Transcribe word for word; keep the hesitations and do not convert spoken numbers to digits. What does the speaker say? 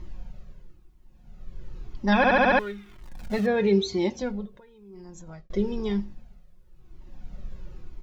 Давай договоримся, я тебя буду по имени называть, ты меня.